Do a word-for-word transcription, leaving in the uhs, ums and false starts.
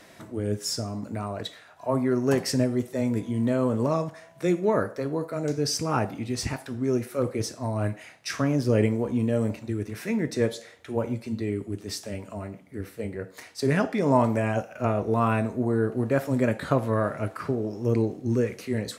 with some knowledge. All your licks and everything that you know and love, they work. They work under this slide. You just have to really focus on translating what you know and can do with your fingertips to what you can do with this thing on your finger. So to help you along that uh, line, we're, we're definitely going to cover a cool little lick here. And it's